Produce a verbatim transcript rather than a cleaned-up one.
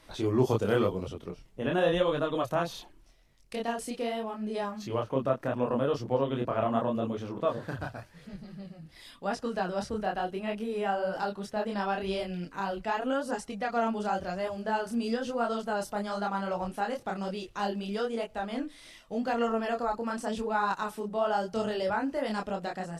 Ha sido un lujo tenerlo con nosotros. Elena de Diego, què tal, com estàs? Què tal, sí que bon dia. Si ho ha escoltat Carlos Romero, suposo que li pagarà una ronda al Moisés Hurtado. Ho ha escoltat, ho ha escoltat. El tinc aquí al, al costat i anava rient. El Carlos, estic d'acord amb vosaltres, eh? Un dels millors jugadors de l'Espanyol de Manolo González, per no dir el millor directament. Un Carlos Romero que va començar a jugar a futbol al Torre Levante, ben a prop de casa